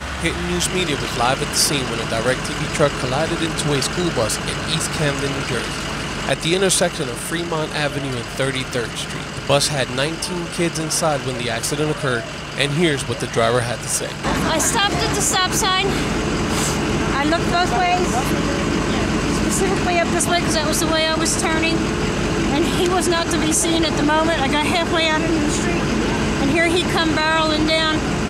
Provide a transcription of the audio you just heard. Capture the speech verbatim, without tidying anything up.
Hittin News Media was live at the scene when a DirecTV truck collided into a school bus in East Camden, New Jersey. At the intersection of Fremont Avenue and thirty-third Street, the bus had nineteen kids inside when the accident occurred, and here's what the driver had to say. I stopped at the stop sign. I looked both ways, specifically up this way because that was the way I was turning, and he was not to be seen at the moment. I got halfway out into the street, and here he come barreling down.